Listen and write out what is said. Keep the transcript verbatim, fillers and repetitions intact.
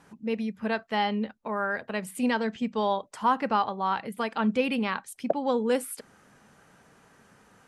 maybe you put up then, or that I've seen other people talk about a lot, is like on dating apps, people will list